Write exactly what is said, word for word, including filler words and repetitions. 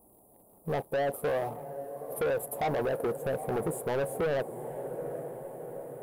Not bad for a first time. I reckon it's from a smaller scale.